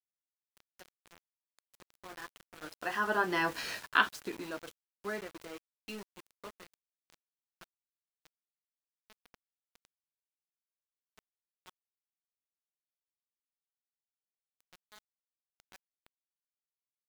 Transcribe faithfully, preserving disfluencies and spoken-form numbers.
But I have it on now. Absolutely love it. Wear it every day.